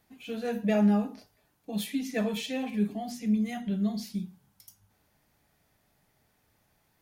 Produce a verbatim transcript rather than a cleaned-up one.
Joseph Bernaut poursuit ses recherches du Grand Séminaire de Nancy.